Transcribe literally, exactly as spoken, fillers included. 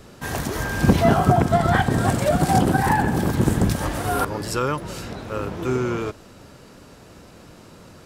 Avant dix heures, euh, deux